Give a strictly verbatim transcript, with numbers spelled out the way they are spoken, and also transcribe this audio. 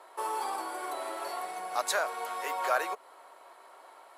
আচ্ছা এই গাড়ি